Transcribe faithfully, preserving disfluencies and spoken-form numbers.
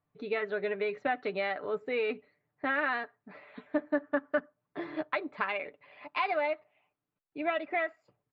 You guys are going to be expecting it. We'll see. I'm tired. Anyway, you ready, Chris?